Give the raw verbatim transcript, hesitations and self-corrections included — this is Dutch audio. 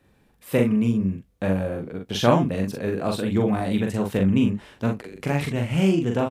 feminien uh, persoon bent, uh, als een jongen en je bent heel feminien, dan k- krijg je de hele dag